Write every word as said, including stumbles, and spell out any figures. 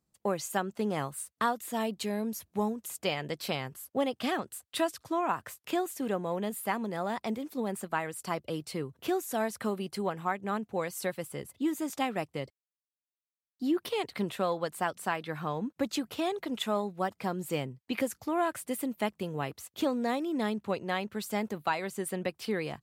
or something else, outside germs won't stand a chance. When it counts, trust Clorox. Kill Pseudomonas, Salmonella, and influenza virus type A two. Kill SARS-C o V two on hard, non-porous surfaces. Use as directed. You can't control what's outside your home, but you can control what comes in. Because Clorox disinfecting wipes kill ninety-nine point nine percent of viruses and bacteria.